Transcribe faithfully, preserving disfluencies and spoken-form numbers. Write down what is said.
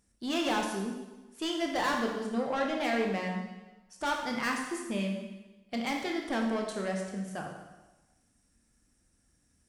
Ieyasu, seeing that the abbot was no ordinary man, stopped and asked his name, and entered the temple to rest himself.